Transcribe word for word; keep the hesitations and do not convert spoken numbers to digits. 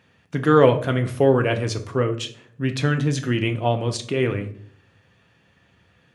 The girl, coming forward at his approach, returned his greeting almost gaily.